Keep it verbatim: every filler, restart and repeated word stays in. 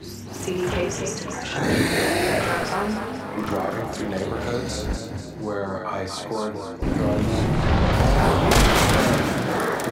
C D K safety mission. I'm driving through neighborhoods where I scored drugs.